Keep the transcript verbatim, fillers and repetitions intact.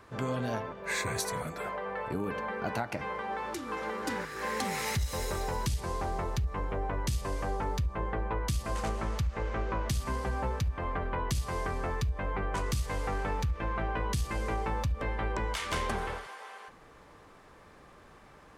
Birne. Scheiß die Wand an. Gut, Attacke.